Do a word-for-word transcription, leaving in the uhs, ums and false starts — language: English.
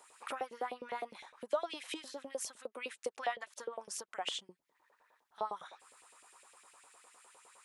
cried the dying man, with all the effusiveness of a grief declared after long suppression. Ah,